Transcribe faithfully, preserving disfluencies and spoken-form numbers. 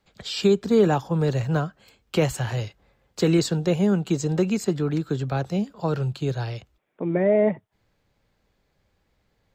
क्षेत्रीय इलाकों में रहना कैसा है? चलिए सुनते हैं उनकी जिंदगी से जुड़ी कुछ बातें और उनकी राय। तो मैं